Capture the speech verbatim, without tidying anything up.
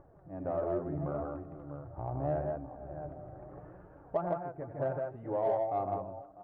and our Redeemer. Amen. Well, I have to confess to you all, um,